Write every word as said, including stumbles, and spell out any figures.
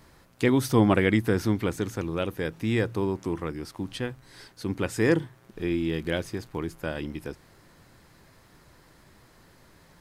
Qué gusto, Margarita, es un placer saludarte a ti, a todo tu radioescucha. Es un placer y gracias por esta invitación.